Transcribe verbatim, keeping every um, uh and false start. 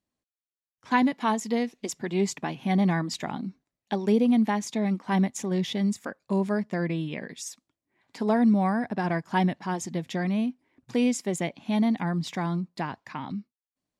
Climate Positive is produced by Hannon Armstrong, a leading investor in climate solutions for over thirty years. To learn more about our Climate Positive journey, please visit hannon armstrong dot com.